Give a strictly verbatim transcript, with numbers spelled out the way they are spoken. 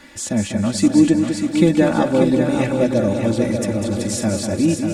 سرشناسی بود که در اوایل مهر و در آغاز اعتراضات سراسری